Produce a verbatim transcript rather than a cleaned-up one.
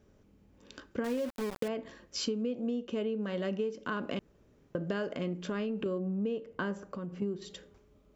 Prior to that, she made me carry my luggage up and the belt and trying to make us confused.